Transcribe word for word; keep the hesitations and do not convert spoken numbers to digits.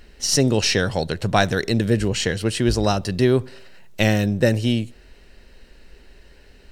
single shareholder to buy their individual shares, which he was allowed to do. And then he